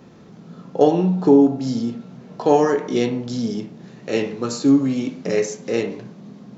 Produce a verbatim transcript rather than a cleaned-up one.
Ong Koh Bee Khor Ean Ghee and Masuri S N